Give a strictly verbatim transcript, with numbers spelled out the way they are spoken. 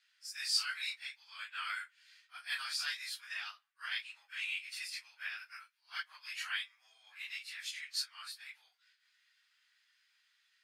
So there's so many people that I know, and I say this without bragging or being egotistical about it, but I probably train more N D T F students than most people.